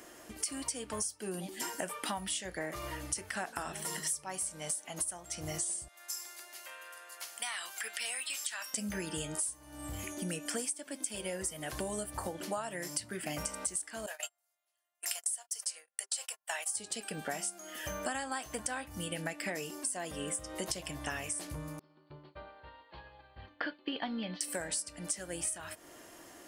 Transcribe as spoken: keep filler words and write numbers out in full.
two tablespoons of palm sugar to cut off the spiciness and saltiness. Now prepare your chopped ingredients. You may place the potatoes in a bowl of cold water to prevent discoloring. You can substitute the chicken thighs to chicken breast, but I like the dark meat in my curry, so I used the chicken thighs. Cook the onions first until they soften.